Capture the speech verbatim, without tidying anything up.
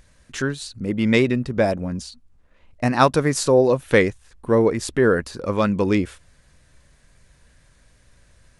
Natures may be made into bad ones, and out of a soul of faith grow a spirit of unbelief.